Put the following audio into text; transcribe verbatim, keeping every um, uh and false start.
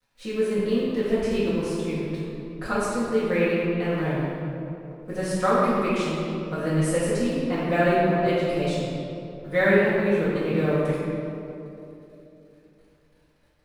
She was an indefatigable student, constantly reading and learning, with a strong conviction of the necessity and value of education, very unusual in a girl of Britain.